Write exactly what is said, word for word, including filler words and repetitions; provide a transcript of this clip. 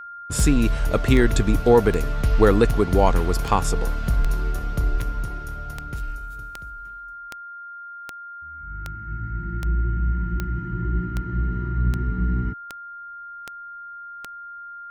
sea appeared to be orbiting where liquid water was possible.